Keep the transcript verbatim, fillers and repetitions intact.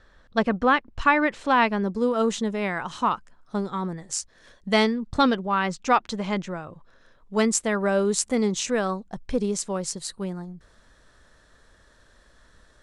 Like a black pirate flag on the blue ocean of air, a hawk hung ominous. Then, plummet-wise, dropped to the hedgerow, whence there rose, thin and shrill, a piteous voice of squealing.